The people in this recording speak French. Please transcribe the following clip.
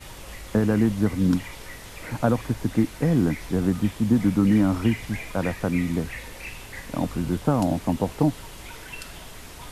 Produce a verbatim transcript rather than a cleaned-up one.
Elle allait dire non, alors que c'était elle qui avait décidé de donner un répit à la famille Lay. Et en plus de ça, en s'emportant,